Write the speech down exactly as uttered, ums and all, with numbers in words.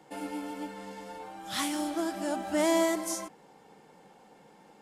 I look up and